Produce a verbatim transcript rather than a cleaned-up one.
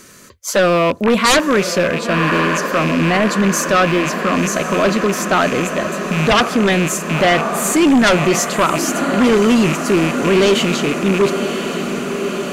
So we have research on this from management studies, from psychological studies that documents that signal distrust will lead to relationship in which